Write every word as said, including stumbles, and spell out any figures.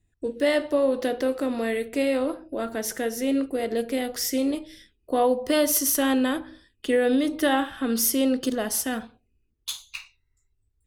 Upepo utatoka mwelekeo wa kaskazini kuelekea kusini kwa upesi sana, kilomita hamsini kila saa.